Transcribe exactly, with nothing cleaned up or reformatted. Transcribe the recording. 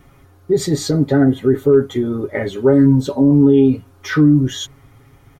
This is sometimes referred to as Wren's only true source.